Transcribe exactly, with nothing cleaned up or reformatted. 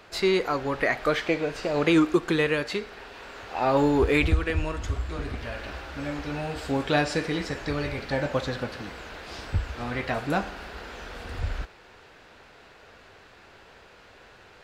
अच्छी आ गोटे एक्वास्टिक अच्छी आ गोटे यूकुलेले अच्छी आउ एठी गोटे मोर छोट गिटारटा मैंने मतलब मो फोर क्लास से थी से गिटारटा परचेज करी और ये टाबला